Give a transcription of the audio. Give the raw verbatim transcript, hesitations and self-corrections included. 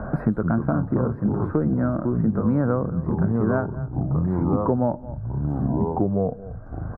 Siento cansancio, siento sueño, siento miedo, siento ansiedad. Y como, como